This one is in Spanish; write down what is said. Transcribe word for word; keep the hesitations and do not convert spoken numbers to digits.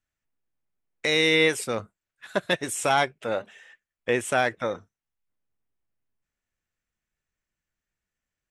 Eso, exacto, exacto.